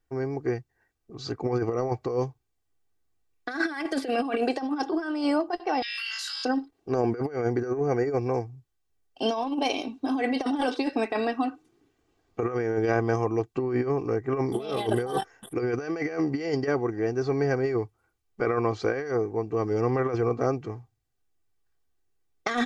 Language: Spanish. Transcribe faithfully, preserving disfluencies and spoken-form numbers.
lo mismo que, o sea, como si fuéramos todos. Ajá, entonces mejor invitamos a tus amigos para que vayan con nosotros. No, hombre, pues me invita a tus amigos, no. No, hombre, mejor invitamos a los tuyos que me caen mejor. Pero a mí me caen mejor los tuyos, no es que los, bueno, los míos, los míos también me caen bien ya, porque gente son mis amigos. Pero no sé, con tus amigos no me relaciono tanto.